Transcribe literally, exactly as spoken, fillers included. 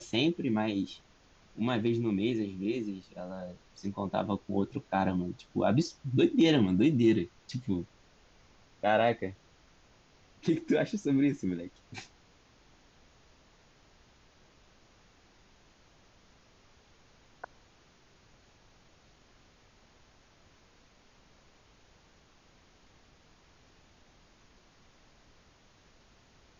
sempre, mas uma vez no mês, às vezes, ela se encontrava com outro cara, mano. Tipo, absurdo. Doideira, mano, doideira. Tipo, caraca. O que, que tu acha sobre isso, moleque?